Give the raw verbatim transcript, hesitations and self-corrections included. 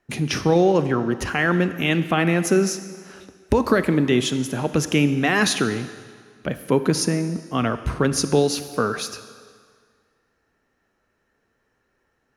control of your retirement and finances, book recommendations to help us gain mastery by focusing on our principles first.